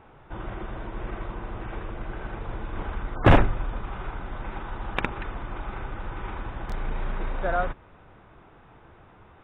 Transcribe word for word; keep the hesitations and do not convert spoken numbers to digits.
इस तरह